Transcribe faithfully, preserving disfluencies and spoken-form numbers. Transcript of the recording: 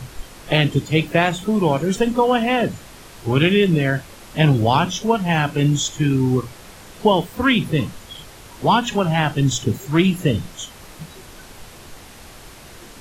and to take fast food orders, then go ahead. Put it in there and watch what happens to, well, three things. Watch what happens to three things.